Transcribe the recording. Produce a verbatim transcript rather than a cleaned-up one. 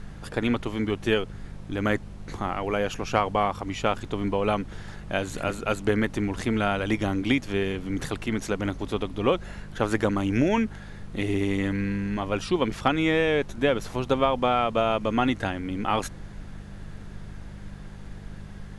השחקנים הטובים ביותר, למעט אולי השלושה, ארבעה, חמישה הכי טובים בעולם, אז, אז, אז באמת הם הולכים ל, לליגה האנגלית ו, ומתחלקים אצלה בין הקבוצות הגדולות. עכשיו זה גם האימון, אבל שוב, המבחן יהיה, אתה יודע, בסופו של דבר במאני טיים עם ארסנל.